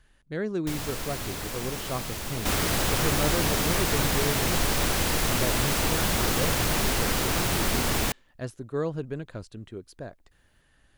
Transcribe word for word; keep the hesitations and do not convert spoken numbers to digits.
Mary Louise reflected with a little shock of pain that her mother had never been very innocent, and that Miss Thornton was welcome as the girl had been accustomed to expect.